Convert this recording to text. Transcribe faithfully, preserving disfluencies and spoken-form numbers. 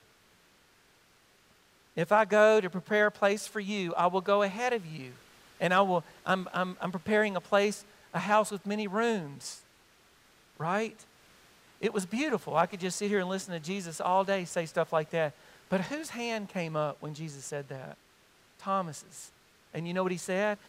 If I go to prepare a place for you, I will go ahead of you. And I will, I'm, I'm, I'm preparing a place, a house with many rooms. Right? It was beautiful. I could just sit here and listen to Jesus all day say stuff like that. But whose hand came up when Jesus said that? Thomas's. And you know what he said?